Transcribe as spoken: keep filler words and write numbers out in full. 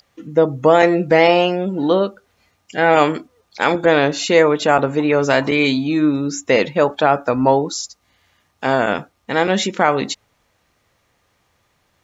the bun bang look. Um, I'm going to share with y'all the videos I did use that helped out the most. Uh, and I know she probably